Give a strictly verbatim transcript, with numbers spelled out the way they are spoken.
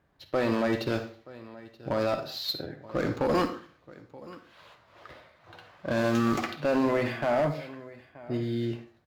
Explain later why that's uh, quite important. Quite important. Um, then we have the